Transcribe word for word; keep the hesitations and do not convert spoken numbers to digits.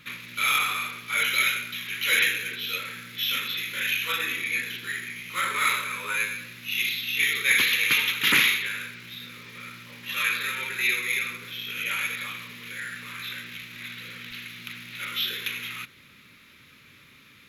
Uh, I was going to tell you, as, uh, as soon as he finished, when did he begin his breathing? Quite a while ago, and she, she was there, she came over to me again, so, uh, so I sent him over to the O B office. Uh, yeah, I think I'll over there. I said, uh, have a sick.